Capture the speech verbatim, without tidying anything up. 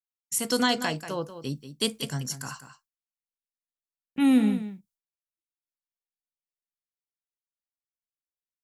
瀬戸内海通って行ってって感じか。うん。